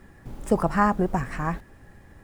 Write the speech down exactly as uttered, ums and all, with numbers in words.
สุขภาพหรือเปล่าคะ